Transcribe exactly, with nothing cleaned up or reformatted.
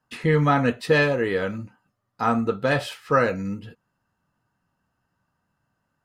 humanitarian and the best friend